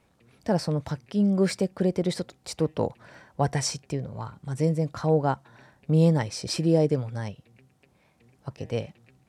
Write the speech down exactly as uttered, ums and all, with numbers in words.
ただそのパッキングしてくれてる人と、人と私っていうのは、まあ、全然顔が見えないし知り合いでもないわけで、